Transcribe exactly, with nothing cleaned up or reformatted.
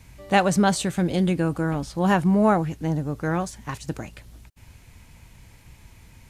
That was Muster from Indigo Girls. We'll have more with Indigo Girls after the break.